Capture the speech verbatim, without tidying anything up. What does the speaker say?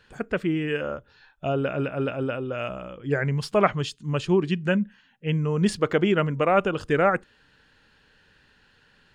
حتى في ال ال ال ال ال يعني مصطلح مش مشهور جدا إنه نسبة كبيرة من براءة الاختراع